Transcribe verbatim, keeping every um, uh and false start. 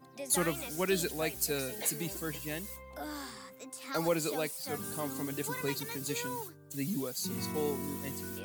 sort of what is it like to, to be first gen? And what is it like to sort of come from a different place and transition to the U S, so this whole new entity?